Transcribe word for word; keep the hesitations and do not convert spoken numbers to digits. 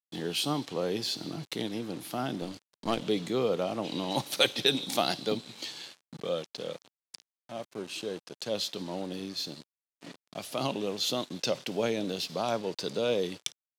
here someplace, and I can't even find them. Might be good. I don't know if I didn't find them. But uh, I appreciate the testimonies. And I found a little something tucked away in this Bible today